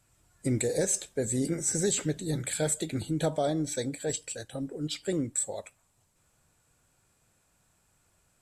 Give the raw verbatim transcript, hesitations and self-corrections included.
Im Geäst bewegen sie sich mit ihren kräftigen Hinterbeinen senkrecht kletternd und springend fort.